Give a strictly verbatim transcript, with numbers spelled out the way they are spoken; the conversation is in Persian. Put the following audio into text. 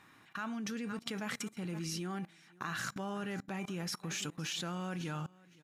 همون جوری بود که وقتی تلویزیون اخبار بدی از کشت و کشتار یا